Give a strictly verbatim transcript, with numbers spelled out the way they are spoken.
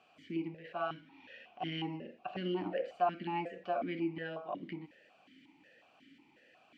Sweden before. Um, I feel a little bit disorganised. I don't really know what I'm going to